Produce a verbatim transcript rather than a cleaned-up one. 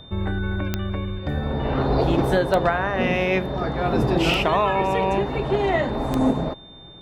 Pizza's arrived. Oh my god, it's denied. Our certificates.